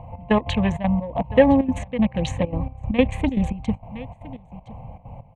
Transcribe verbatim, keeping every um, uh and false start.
built to resemble a billowing spinnaker sail, makes it easy to makes it easy to